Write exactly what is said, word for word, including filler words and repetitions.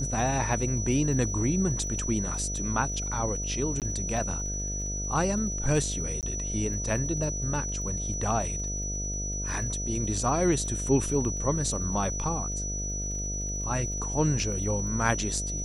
There having been an agreement between us to match our children together, I am persuaded he intended that match when he died, and being desirous to fulfill the promise on my part, I conjure your majesty